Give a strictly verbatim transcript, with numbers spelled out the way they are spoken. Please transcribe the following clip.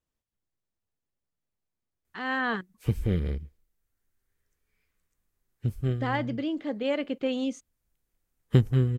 Ah, tá de brincadeira que tem isso.